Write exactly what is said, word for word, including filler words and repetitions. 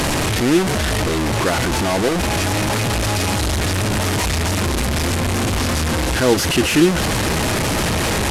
two, a graphic novel. Hell's Kitchen,